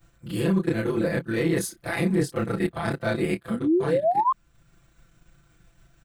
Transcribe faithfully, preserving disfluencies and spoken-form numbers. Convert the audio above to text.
கேமுக்கு நடுவுல players time waste பண்றதை பார்த்தாலே கடுப்பா இருக்கு.